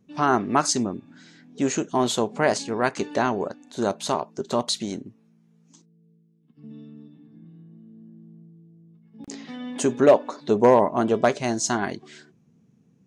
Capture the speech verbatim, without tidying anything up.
palm maximum, you should also press your racket downward to absorb the topspin. To block the ball on your backhand side,